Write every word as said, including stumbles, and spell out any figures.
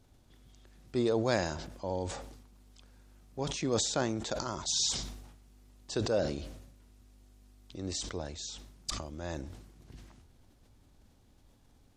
be aware of what you are saying to us today in this place. Amen.